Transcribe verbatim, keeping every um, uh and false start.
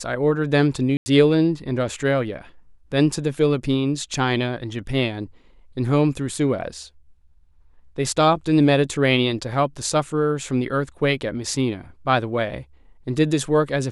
I ordered them to New Zealand and Australia, then to the Philippines, China, and Japan, and home through Suez. They stopped in the Mediterranean to help the sufferers from the earthquake at Messina, by the way, and did this work as